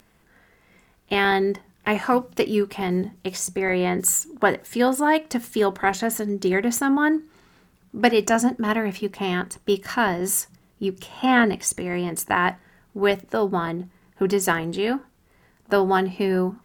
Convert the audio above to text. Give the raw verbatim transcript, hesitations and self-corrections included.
And I hope that you can experience what it feels like to feel precious and dear to someone, but it doesn't matter if you can't, because you can experience that with the one who designed you, the one who